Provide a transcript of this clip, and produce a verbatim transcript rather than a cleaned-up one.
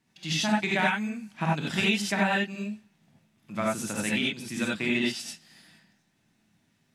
die Stadt gegangen, hat eine Predigt gehalten. Und was ist das Ergebnis dieser Predigt?